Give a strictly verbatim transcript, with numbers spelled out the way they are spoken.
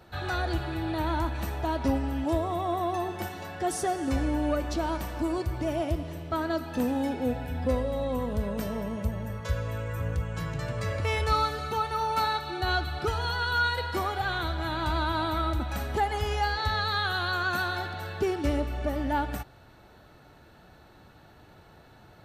Marit na tadungom kasaluwa tiyakot din panagtuog ko. Pinunpunuak nagkurkurangam kaniyat tinipelak